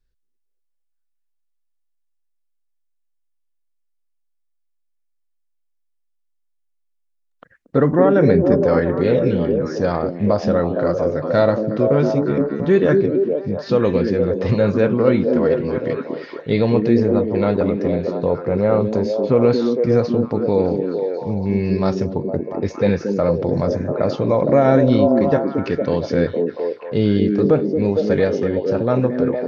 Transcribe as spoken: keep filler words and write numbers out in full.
Pero probablemente te va a ir bien y sea, va a ser algo que vas a sacar a futuro, así que yo diría que solo concéntrate en hacerlo y te va a ir muy bien. Y como tú dices, al final ya lo tienes todo planeado, entonces solo es quizás un poco mm, más enfocado, tienes que estar un poco más enfocado solo a ahorrar y que ya, y que todo se dé. Y pues bueno, me gustaría seguir charlando, pero